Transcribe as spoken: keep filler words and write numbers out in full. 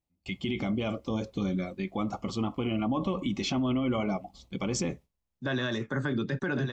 que quiere cambiar todo esto de, la, de cuántas personas pueden ir en la moto y te llamo de nuevo y lo hablamos. ¿Te parece? Dale, dale, perfecto. Te espero, te